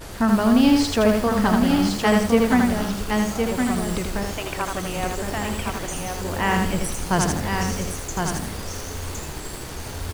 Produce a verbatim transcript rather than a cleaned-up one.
Harmonious, joyful company, as different as different from the depressing company of the company of and it's pleasant and it's pleasant.